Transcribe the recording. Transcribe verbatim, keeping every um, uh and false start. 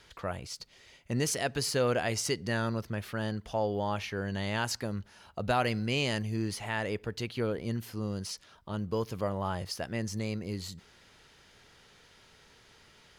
Christ. In this episode, I sit down with my friend Paul Washer and I ask him about a man who's had a particular influence on both of our lives. That man's name is